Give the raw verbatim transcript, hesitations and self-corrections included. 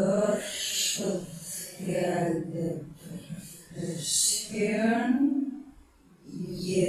La depresión y